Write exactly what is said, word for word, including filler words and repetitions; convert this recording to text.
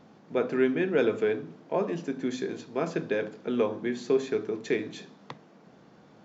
But to remain relevant, all institutions must adapt along with societal change.